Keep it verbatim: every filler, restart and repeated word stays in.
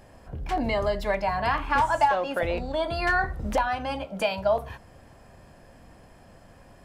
Camilla Jordana, how about so these pretty. linear diamond dangles?